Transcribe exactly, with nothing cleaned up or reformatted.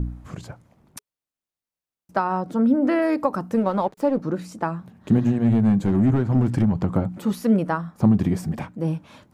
부르자. 나 좀 힘들 것 같은 거는 업체를 부릅시다. 김현주님에게는 저희가 위로의 선물 드리면 어떨까요? 좋습니다. 선물 드리겠습니다. 네.